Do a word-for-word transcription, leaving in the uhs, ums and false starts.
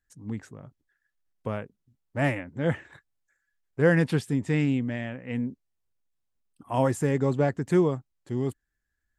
some weeks left. But man, they're they're an interesting team, man. And I always say it goes back to Tua. Tua's